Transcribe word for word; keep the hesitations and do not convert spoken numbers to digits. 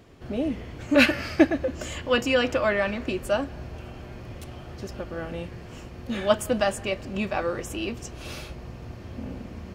Me. What do you like to order on your pizza? Just pepperoni. What's the best gift you've ever received?